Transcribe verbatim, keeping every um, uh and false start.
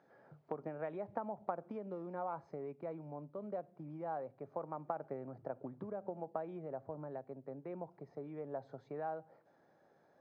Porque en realidad estamos partiendo de una base de que hay un montón de actividades que forman parte de nuestra cultura como país, de la forma en la que entendemos que se vive en la sociedad.